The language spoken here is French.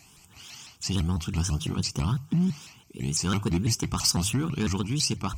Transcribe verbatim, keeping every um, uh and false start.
si jamais un truc va sortir, et cetera. Et c'est vrai qu'au début c'était par censure, et aujourd'hui c'est par